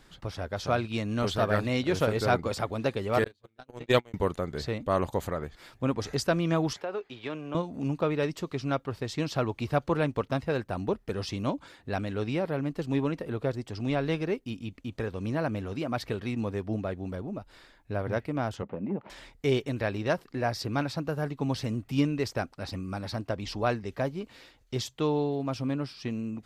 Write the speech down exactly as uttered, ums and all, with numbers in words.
Pues si acaso alguien no pues estaba acá, en ellos, esa, esa cuenta que lleva... Que es un día muy importante sí. para los cofrades. Bueno, pues esta a mí me ha gustado y yo no nunca hubiera dicho que es una procesión, salvo quizá por la importancia del tambor, pero si no, la melodía realmente es muy bonita y lo que has dicho es muy alegre y, y, y predomina la melodía más que el ritmo de bumba y bumba y bumba. La verdad que me ha sorprendido. Eh, en realidad, la Semana Santa, tal y como se entiende, esta, la Semana Santa visual de calle, esto más o menos, sin,